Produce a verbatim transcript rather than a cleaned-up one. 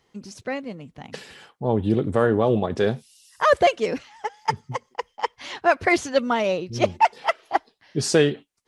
to spread anything. Well, you look very well, my dear. Oh, thank you. A person of my age. You see,